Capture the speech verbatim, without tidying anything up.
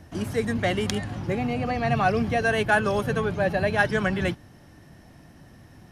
ईद से एक दिन पहले ही थी, लेकिन ये कि भाई मैंने मालूम किया था एक आध लोगों से, तो पता चला कि आज भी मंडी लगी।